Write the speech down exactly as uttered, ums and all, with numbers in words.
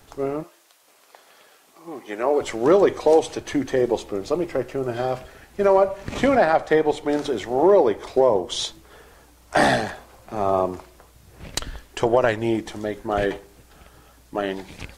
spoon. Oh, you know, it's really close to two tablespoons. Let me try two and a half. You know what? Two and a half tablespoons is really close um, to what I need to make my my